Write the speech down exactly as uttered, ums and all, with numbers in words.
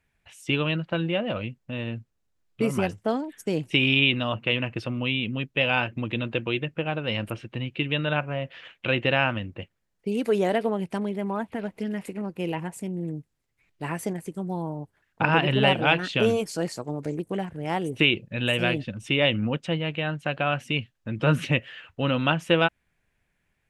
Sigo viendo hasta el día de hoy. Eh, Sí, normal. ¿cierto? Sí. Sí, no, es que hay unas que son muy, muy pegadas, como que no te podéis despegar de ellas, entonces tenéis que ir viéndolas re- reiteradamente. Sí, pues y ahora como que está muy de moda esta cuestión, así como que las hacen, las hacen así como, como Ah, en películas live reales. action. Eso, eso, como películas reales. Sí, en live Sí. action. Sí, hay muchas ya que han sacado así. Entonces, uno más se va.